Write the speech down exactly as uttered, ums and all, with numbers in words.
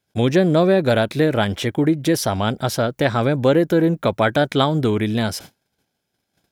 म्हज्या नव्या घरांतले रांदचे कुडींत जें सामान आसा तें हांवें बरे तरेन कपाटांत लावन दवरिल्लें आसा.